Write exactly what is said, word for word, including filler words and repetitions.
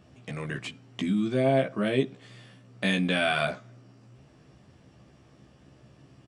in order to do that, right? And uh,